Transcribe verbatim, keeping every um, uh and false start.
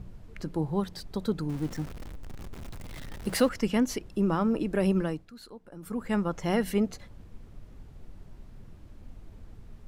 Het behoort tot de doelwitten. Ik zocht de Gentse imam Ibrahim Laïtous op en vroeg hem wat hij vindt